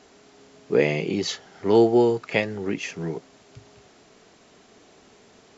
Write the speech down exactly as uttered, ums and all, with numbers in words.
where is Lower Kent Ridge Road